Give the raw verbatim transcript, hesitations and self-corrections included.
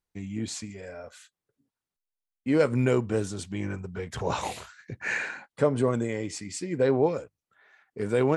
U C F. You have no business being in the Big twelve. Come join the A C C. They would. If they went